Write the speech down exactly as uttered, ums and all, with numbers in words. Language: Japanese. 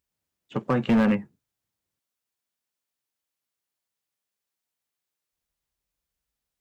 しょっぱい系だね。